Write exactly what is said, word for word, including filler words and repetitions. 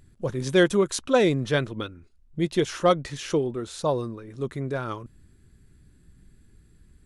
"What is there to explain, gentlemen?" Mitya shrugged his shoulders sullenly, looking down.